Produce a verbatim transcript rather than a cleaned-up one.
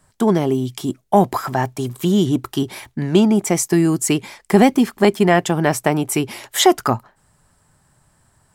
Tunelíky, obchvaty, výhybky, mini cestujúci, kvety v kvetináčoch na stanici, všetko.